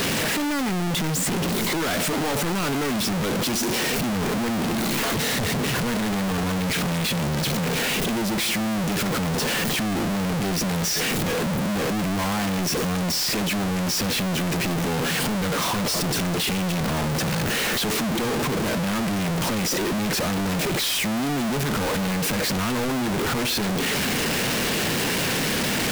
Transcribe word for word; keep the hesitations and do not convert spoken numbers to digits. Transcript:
For non-emergency. Right, for, well, for non-emergency, but just, you know, when, I don't really know the wrong information on this, but it is extremely difficult to run a business that, that relies on scheduling sessions with people when they're constantly changing all the time. So if we don't put that boundary in place, it makes our life extremely difficult, and it affects not only the person